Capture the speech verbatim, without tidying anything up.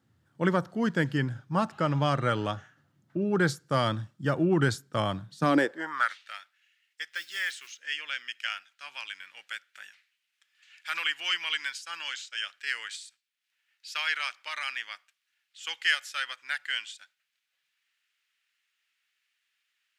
olivat kuitenkin matkan varrella uudestaan ja uudestaan saaneet ymmärtää, että Jeesus ei ole mikään tavallinen opettaja. Hän oli voimallinen sanoissa ja teoissa. Sairaat paranivat, sokeat saivat näkönsä.